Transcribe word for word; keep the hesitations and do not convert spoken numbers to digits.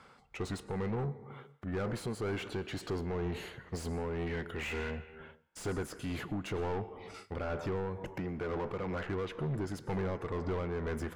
čo si spomenul. Ja by som sa ešte čisto z mojich, z mojich akože sebeckých účelov vrátil k tým developerom na chvíľočku, kde si spomínal to rozdelenie medzi